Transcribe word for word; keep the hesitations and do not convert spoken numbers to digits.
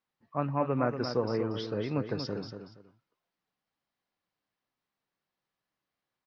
آنها به مدرسه‌های روستایی متصلاند.